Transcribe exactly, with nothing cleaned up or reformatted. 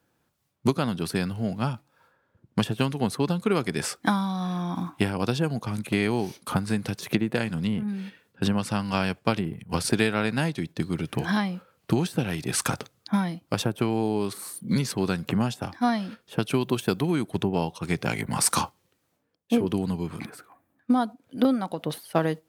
部下の女性の方が、まあ、社長のところに相談来るわけです。あいや私はもう関係を完全に断ち切りたいのに、うん、田島さんがやっぱり忘れられないと言ってくると、はい、どうしたらいいですかと、はい、社長に相談に来ました、はい、社長としてはどういう言葉をかけてあげますか。初動の部分ですが、まあ、どんなことされ